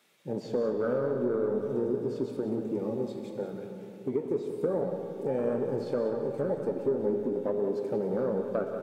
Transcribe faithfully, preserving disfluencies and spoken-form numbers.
And so around your, this is for Nukiana's experiment, you get this film, and, and so in fact here maybe the bubble is coming out, but